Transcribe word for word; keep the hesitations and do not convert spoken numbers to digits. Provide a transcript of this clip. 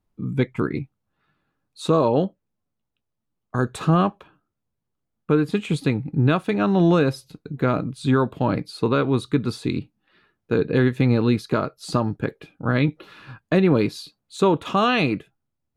victory. So our top, but it's interesting, nothing on the list got zero points. So that was good to see that everything at least got some picked, right? Anyways, so tied